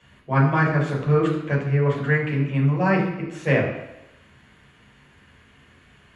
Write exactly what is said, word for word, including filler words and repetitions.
One might have supposed that he was drinking in life itself.